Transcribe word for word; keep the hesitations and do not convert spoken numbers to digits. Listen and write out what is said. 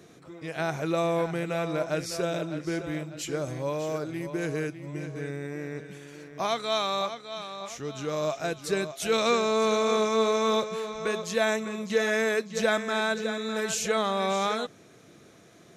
احلا من العسل، ببین چه حالی بهت میده. آقا شجاعت تو به جنگ جمل نشان.